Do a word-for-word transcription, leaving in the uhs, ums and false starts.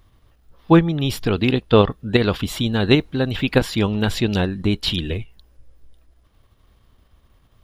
Fue Ministro Director de la Oficina de Planificación Nacional de Chile.